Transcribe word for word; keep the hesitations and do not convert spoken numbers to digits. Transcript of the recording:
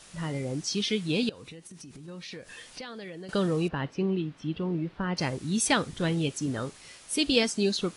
态的人其实也有着自己的优势，这样的人呢更容易把精力集中于发展一项专业技能。C B S News Report